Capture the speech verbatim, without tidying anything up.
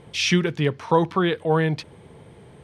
shoot at the appropriate orientation